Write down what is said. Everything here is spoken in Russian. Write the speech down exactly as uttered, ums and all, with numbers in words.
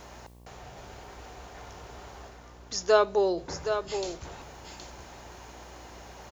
пиздабол пиздабол